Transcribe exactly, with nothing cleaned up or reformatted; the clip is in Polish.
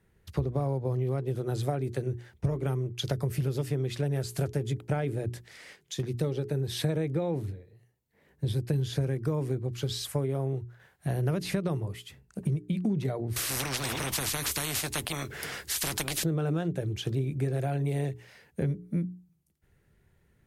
Podobało, bo oni ładnie to nazwali, ten program, czy taką filozofię myślenia strategic private, czyli to, że ten szeregowy, że ten szeregowy poprzez swoją e, nawet świadomość i, i udział w, w różnych procesach staje się takim strategicznym elementem, czyli generalnie e,